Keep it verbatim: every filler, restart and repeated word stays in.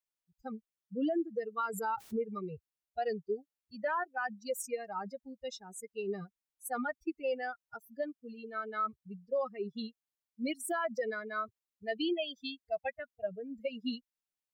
कथं बुलंद दरवाजा निर्ममे, परन्तु इदार राज्यस्य राजपूतशासकेन समर्थितेन अफ़्घन् कुलीनानां विद्रोहैः मिर्ज़ा जनानां नवीनैः कपटप्रबन्धैः